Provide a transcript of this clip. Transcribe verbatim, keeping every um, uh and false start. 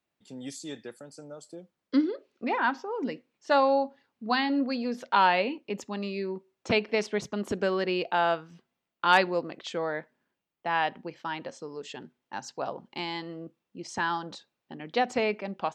Can you see a difference in those two? Mm-hmm. Yeah, absolutely. So when we use I, it's when you take this responsibility of, I will make sure that we find a solution as well. And you sound energetic and positive.